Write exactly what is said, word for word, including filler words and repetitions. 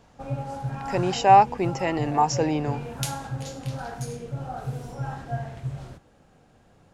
Kanisha Quinten and Marcelino